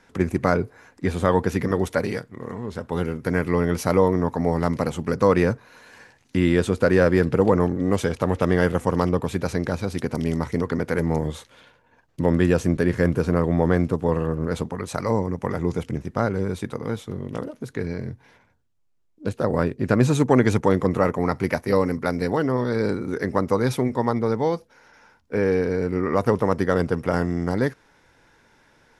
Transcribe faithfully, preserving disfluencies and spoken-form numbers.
principal, y eso es algo que sí que me gustaría, ¿no? O sea, poder tenerlo en el salón, no como lámpara supletoria, y eso estaría bien, pero bueno, no sé, estamos también ahí reformando cositas en casa, así que también imagino que meteremos bombillas inteligentes en algún momento por eso, por el salón o por las luces principales y todo eso. La verdad es que está guay. Y también se supone que se puede encontrar con una aplicación en plan de, bueno, eh, en cuanto des un comando de voz, eh, lo hace automáticamente en plan Alexa.